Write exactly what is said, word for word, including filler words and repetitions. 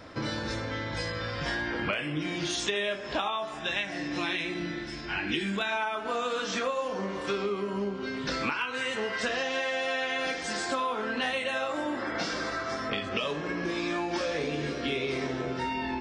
When you stepped off that plane, I knew I was your fool. My little Texas tornado is blowing me away again.